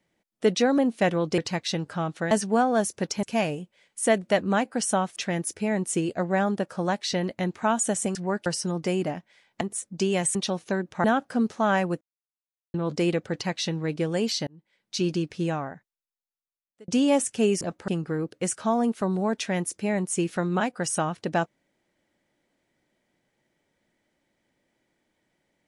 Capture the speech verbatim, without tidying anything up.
The German Federal Data Protection Conference as well as P T K said that Microsoft transparency around the collection and processing of personal data and D essential third party not comply with General Data Protection Regulation G D P R. The D S K's working group is calling for more transparency from Microsoft about